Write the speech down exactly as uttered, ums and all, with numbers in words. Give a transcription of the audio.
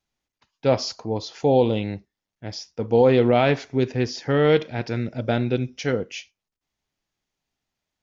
Dusk was falling as the boy arrived with his herd at an abandoned church.